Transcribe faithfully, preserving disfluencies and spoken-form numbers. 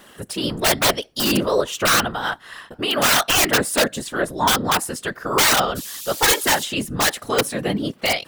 the team led by the evil Astronema. Meanwhile, Andros searches for his long-lost sister Corone, but finds out she's much closer than he thinks.